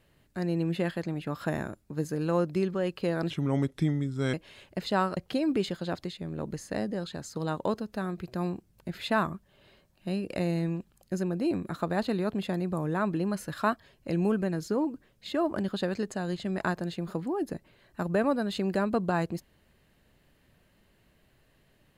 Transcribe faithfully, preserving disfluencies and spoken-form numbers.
אני נמשכת למישהו אחר, וזה לא דיל ברייקר. אנשים לא מתים מזה. אפשר להקים בי שחשבתי שהם לא בסדר, שאסור להראות אותם, פתאום אפשר. Okay? זה מדהים. החוויה של להיות מי שאני בעולם, בלי מסכה, אל מול בן הזוג, שוב, אני חושבת לצערי שמעט אנשים חוו את זה. הרבה מאוד אנשים גם בבית,